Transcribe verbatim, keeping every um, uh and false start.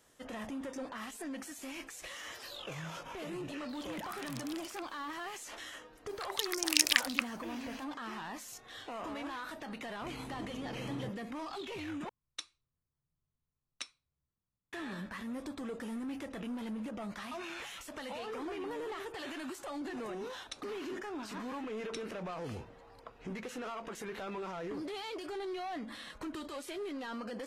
Ating tatlong ahas na nagsisex. Pero hindi mabuti ang pakiramdam ng isang ahas. Totoo kaya may mga taong ginagawang pet ang ahas? Kung may makakatabi ka raw, gagaling agad ang lagnat mo. Ang galing mo! Ganun, parang natutulog ka lang na may katabing malamig na bangkay. Sa palagay ko, may mga lalaki talaga na gusto ang ganun. Tumigil ka nga. Siguro mahirap yung trabaho mo. Hindi kasi nakakapagsalita ang mga hayop. Hindi, hindi ganun yun. Kung tutuusin, yun nga maganda